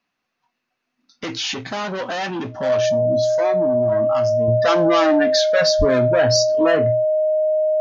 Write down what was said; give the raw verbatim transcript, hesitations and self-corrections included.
Its Chicago area portion was formerly known as the Dan Ryan Expressway West leg.